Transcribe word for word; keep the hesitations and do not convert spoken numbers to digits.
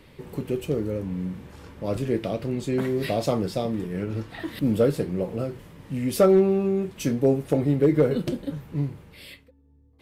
豁咗出去㗎啦，唔話知你打通宵打三日三夜啦，唔使承諾啦，餘生全部奉獻俾佢。嗯。